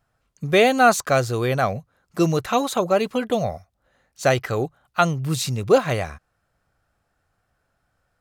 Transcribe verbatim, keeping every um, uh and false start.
बे नाजका जौयेनाव गोमोथाव सावगारिफोर दङ, जायखौ आं बुजिनोबो हाया!